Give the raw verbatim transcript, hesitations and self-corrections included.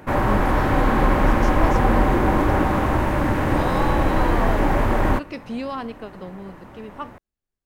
이렇게 비유하니까 너무 느낌이 확